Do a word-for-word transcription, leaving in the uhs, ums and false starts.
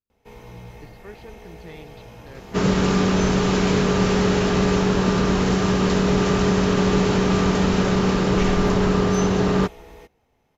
This version contained the